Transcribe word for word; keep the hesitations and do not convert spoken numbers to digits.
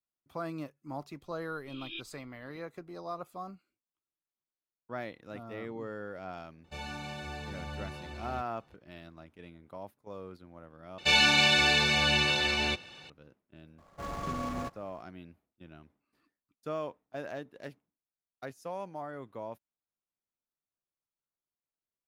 playing it multiplayer in like the same area could be a lot of fun. Right, like um, they were, um, you know, dressing up and like getting in golf clothes and whatever else. Of it, and so I mean, you know, so I I I, I saw Mario Golf